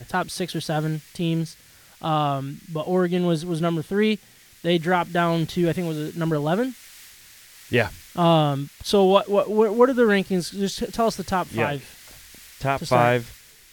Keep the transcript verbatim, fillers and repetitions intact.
top six or seven teams. Um, but Oregon was, was number three. They dropped down to, I think, was it number eleven? Yeah. Um. So what what what are the rankings? Just tell us the top five. Yeah. Top five.